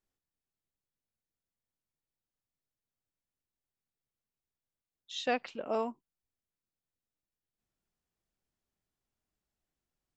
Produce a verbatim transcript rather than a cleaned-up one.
شكل اه.